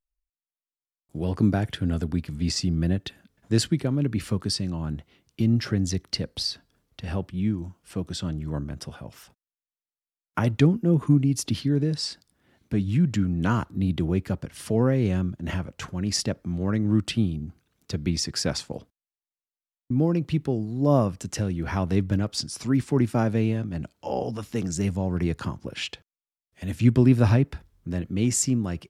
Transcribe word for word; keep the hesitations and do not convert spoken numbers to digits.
Welcome back to another week of V C Minute. This week I'm going to be focusing on intrinsic tips to help you focus on your mental health. I don't know who needs to hear this, but you do not need to wake up at four a.m. and have a twenty-step morning routine to be successful. Morning people love to tell you how they've been up since three forty-five a.m. and all the things they've already accomplished. And if you believe the hype, then it may seem like